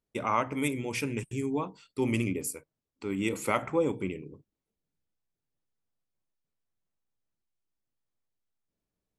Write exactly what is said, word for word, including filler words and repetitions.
कि आर्ट में इमोशन नहीं हुआ तो मीनिंगलेस है। तो ये फैक्ट हुआ या ओपिनियन हुआ?